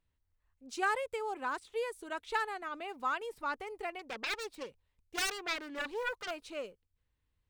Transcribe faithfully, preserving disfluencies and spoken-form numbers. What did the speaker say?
જ્યારે તેઓ રાષ્ટ્રીય સુરક્ષાના નામે વાણી સ્વાતંત્ર્યને દબાવે છે, ત્યારે મારું લોહી ઉકળે છે.